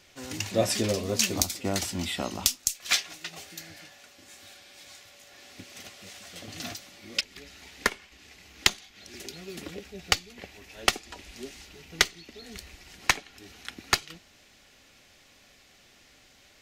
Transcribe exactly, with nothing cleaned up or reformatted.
Rastgele abi, rastgele. Rast gelsin inşallah.